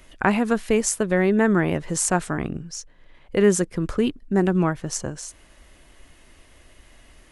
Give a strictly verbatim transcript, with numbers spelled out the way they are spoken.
I have effaced the very memory of his sufferings. It is a complete metamorphosis.